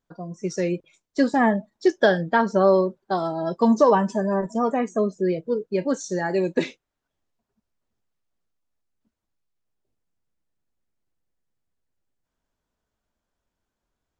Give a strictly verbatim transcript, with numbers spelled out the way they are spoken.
东西，所以就算就等到时候呃工作完成了之后再收拾也不也不迟啊，对不对？